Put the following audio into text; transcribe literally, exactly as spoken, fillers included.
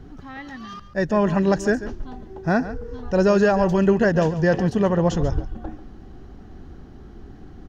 এই তোমার ঠান্ডা লাগছে হ্যাঁ তাহলে যাও যে আমার বোনটা উঠাই দাও দেয়া তুমি চুলার পাড়ে বসো গা